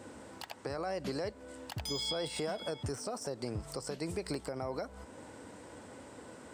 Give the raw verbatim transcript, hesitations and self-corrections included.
पहला है डिलीट, दूसरा है शेयर और तीसरा सेटिंग। तो सेटिंग पे क्लिक करना होगा।